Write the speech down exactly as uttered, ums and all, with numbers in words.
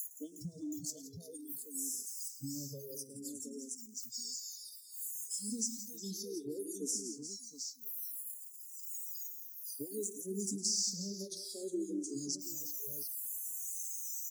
One problem after another, how there was answers. How does everything work this year? Why is everything so much harder than it was before?